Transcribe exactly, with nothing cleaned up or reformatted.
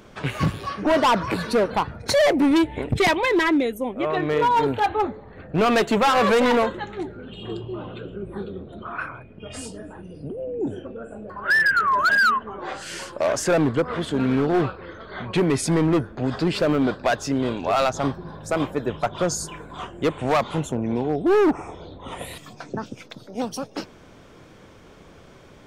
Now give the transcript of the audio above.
Goda Bidjoka. Tu es bébé, tu es moi ma maison. Non, mais, non, c'est bon. Non, mais tu vas revenir, non? Oh, c'est là, mais je dois prendre son numéro. Dieu merci, même le boudriche, ça même parti même. Voilà, ça me, ça me fait des vacances. Il va pouvoir prendre son numéro. Ouh.